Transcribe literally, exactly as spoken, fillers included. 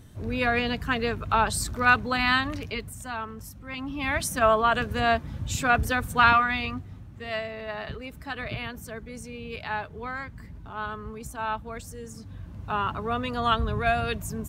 We are in a kind of uh, scrub land. It's um, spring here, so a lot of the shrubs are flowering. The leafcutter ants are busy at work. Um, we saw horses uh, roaming along the roads and